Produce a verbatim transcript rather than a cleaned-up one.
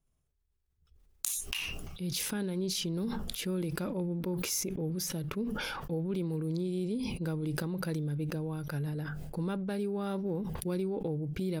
Ekifaananyi kino kyoleka obubookisi obusatu obuli mu lunyiriri nga buli kamu kali mabega w'akalala. Ku mabbali waabwo waliwo obupiira